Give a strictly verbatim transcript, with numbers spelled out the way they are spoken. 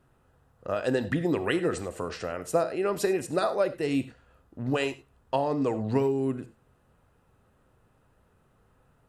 uh, and then beating the Raiders in the first round. It's not, you know what I'm saying? It's not like they went on the road